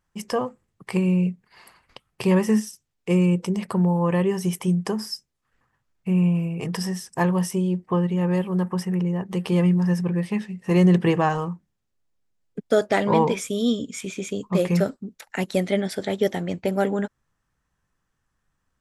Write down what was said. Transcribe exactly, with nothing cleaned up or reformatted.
Esto que, que a veces eh, tienes como horarios distintos. Eh, entonces, algo así podría haber una posibilidad de que ella misma sea su propio jefe. Sería en el privado. Totalmente O, sí, sí, sí, sí. De ok. hecho, aquí entre nosotras yo también tengo algunos